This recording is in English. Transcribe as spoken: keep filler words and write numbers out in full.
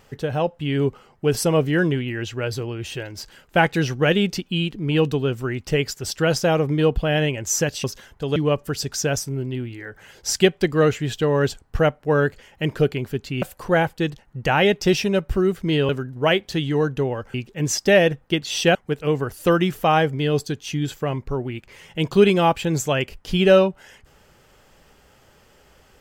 to help you with some of your New Year's resolutions. Factor's ready-to-eat meal delivery takes the stress out of meal planning and sets you up for success in the new year. Skip the grocery stores, prep work, and cooking fatigue. Crafted, dietitian-approved meal delivered right to your door. Instead, get chef with over thirty-five meals to choose from per week, including options like keto,